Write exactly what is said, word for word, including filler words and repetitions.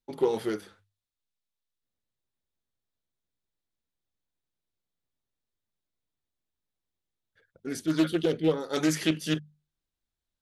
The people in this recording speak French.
Quoi en fait? Une espèce de truc un peu indescriptible.